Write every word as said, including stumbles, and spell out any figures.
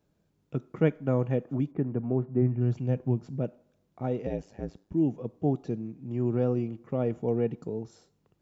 A crackdown had weakened the most dangerous networks, but I S has proved a potent new rallying cry for radicals